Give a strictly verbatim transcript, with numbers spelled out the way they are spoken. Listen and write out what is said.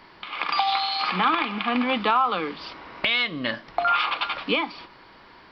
Nine hundred dollars. N. Yes.